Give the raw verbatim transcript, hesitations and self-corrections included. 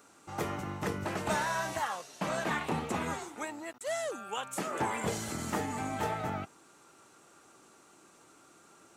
Find out what I can do when you do what you do.